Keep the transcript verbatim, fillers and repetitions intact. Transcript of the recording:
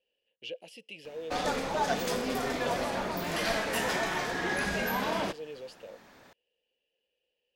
že asi tých záujemcov nezostal.